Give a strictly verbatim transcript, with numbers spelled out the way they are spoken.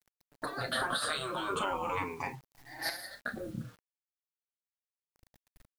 초록색인 건 잘 모르겠는데.